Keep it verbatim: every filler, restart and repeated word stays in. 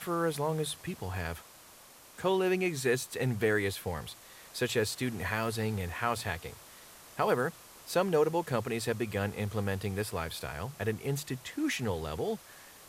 for as long as people have. Co-living exists in various forms, such as student housing and house hacking. However, some notable companies have begun implementing this lifestyle at an institutional level